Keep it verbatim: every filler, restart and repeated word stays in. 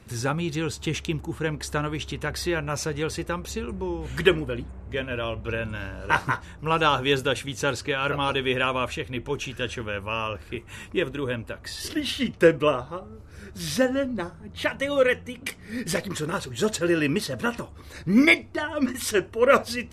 Zamířil s těžkým kufrem k stanovišti taxi a nasadil si tam přilbu. Kde mu velí? Generál Brenner. Mladá hvězda švýcarské armády, vyhrává všechny počítačové války. Je v druhém taxi. Slyšíte, Blaha? Zelenáč a teoretik. Zatímco nás už zocelili mise v NATO, nedáme se porazit